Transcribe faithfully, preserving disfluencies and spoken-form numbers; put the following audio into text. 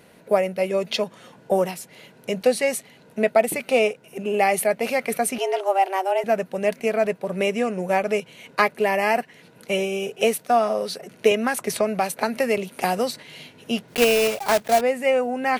cuarenta y ocho horas. Entonces, me parece que la estrategia que está siguiendo el gobernador es la de poner tierra de por medio en lugar de aclarar eh, estos temas que son bastante delicados y que a través de una